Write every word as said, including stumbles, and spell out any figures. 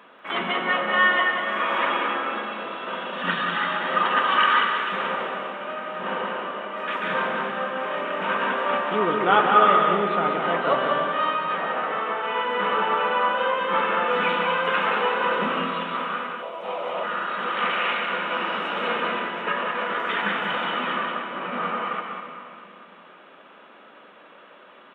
He was not playing. He was trying to get back up.